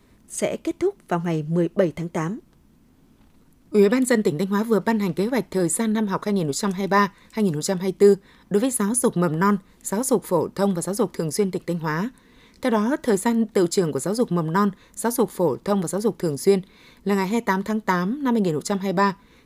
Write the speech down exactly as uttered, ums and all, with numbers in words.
sẽ kết thúc vào ngày mười bảy tháng tám. Ủy ban nhân dân tỉnh Thanh Hóa vừa ban hành kế hoạch thời gian năm học hai nghìn không trăm hai mươi ba hai nghìn không trăm hai mươi tư đối với giáo dục mầm non, giáo dục phổ thông và giáo dục thường xuyên tỉnh Thanh Hóa. Theo đó, thời gian tựu trường của giáo dục mầm non, giáo dục phổ thông và giáo dục thường xuyên là ngày hai mươi tám tháng tám năm hai nghìn không trăm hai mươi ba,